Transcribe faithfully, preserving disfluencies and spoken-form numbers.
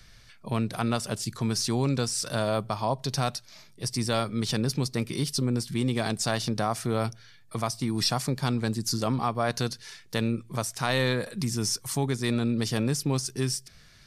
Und anders als die Kommission das äh, behauptet hat, ist dieser Mechanismus, denke ich, zumindest weniger ein Zeichen dafür, was die E U schaffen kann, wenn sie zusammenarbeitet. Denn was Teil dieses vorgesehenen Mechanismus ist,